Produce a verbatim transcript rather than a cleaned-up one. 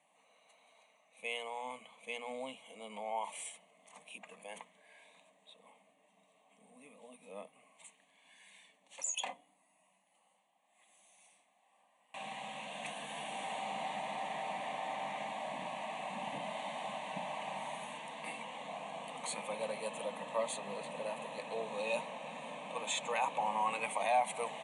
fan on, fan only, and then off. Keep the vent. So we'll leave it like that. So if I gotta get to the compressor, I'm gonna have to get over there, put a strap on on it if I have to.